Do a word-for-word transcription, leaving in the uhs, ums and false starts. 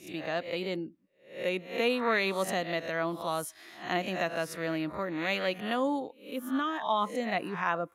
speak up. They didn't. They they were able to admit their own flaws, and I think that that's really important, right? Like, no, it's not often that you have a